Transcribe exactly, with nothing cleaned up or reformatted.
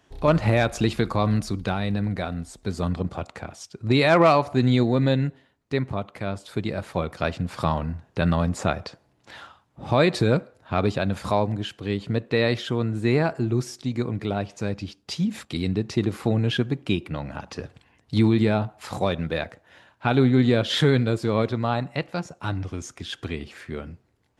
Und herzlich willkommen zu deinem ganz besonderen Podcast. The Era of the New Women, dem Podcast für die erfolgreichen Frauen der neuen Zeit. Heute habe ich eine Frau im Gespräch, mit der ich schon sehr lustige und gleichzeitig tiefgehende telefonische Begegnungen hatte. Julia Freudenberg. Hallo Julia, schön, dass wir heute mal ein etwas anderes Gespräch führen.